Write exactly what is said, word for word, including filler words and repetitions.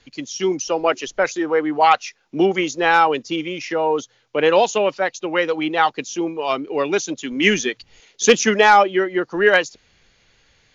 consume so much, especially the way we watch movies now and T V shows, but it also affects the way that we now consume um, or listen to music. Since you now, your, your career has